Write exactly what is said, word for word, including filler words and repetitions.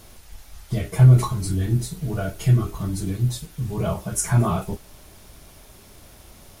Der Kammerkonsulent oder Kämmerkonsulent wurde auch als Kammeradvokat